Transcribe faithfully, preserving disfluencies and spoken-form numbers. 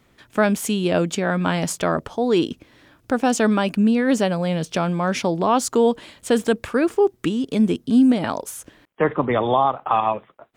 From C E O Jeremiah Staropoli. Professor Mike Mears at Atlanta's John Marshall Law School says the proof will be in the emails. There's going to be a lot of